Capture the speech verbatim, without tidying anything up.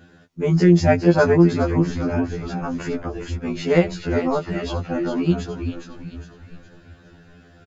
Menja insectes adults i púrsiles, amfípodes, peixets, granotes, ratolins.